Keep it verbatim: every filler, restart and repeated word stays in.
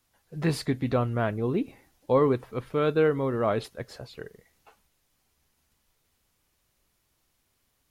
This could be done manually, or with a further motorized accessory.